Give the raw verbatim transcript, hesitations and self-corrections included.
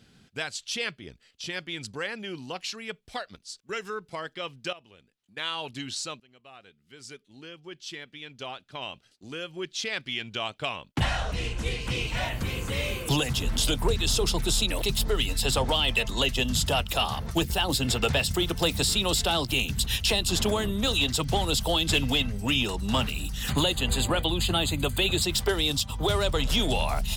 That's Champion. Champion's brand new luxury apartments. River Park of Dublin. Now do something about it. Visit live with champion dot com. live with champion dot com. L E G E N D Z. Legends, the greatest social casino experience, has arrived at legends dot com. With thousands of the best free-to-play casino-style games, chances to earn millions of bonus coins and win real money. Legends is revolutionizing the Vegas experience wherever you are.